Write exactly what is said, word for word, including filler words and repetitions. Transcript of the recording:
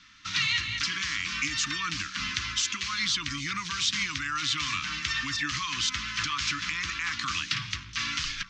Today, it's Wonder, Stories of the University of Arizona, with your host, Doctor Ed Ackerley.